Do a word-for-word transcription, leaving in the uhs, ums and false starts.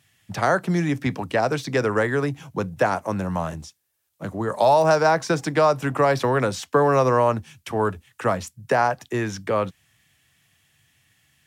entire community of people gathers together regularly with that on their minds. Like we all have access to God through Christ, and we're going to spur one another on toward Christ. That is God.